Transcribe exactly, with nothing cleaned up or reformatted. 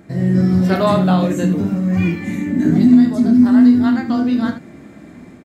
चलो आप लाओ इधर। इसमें बहुत खाना नहीं खाना, टॉफी खाना।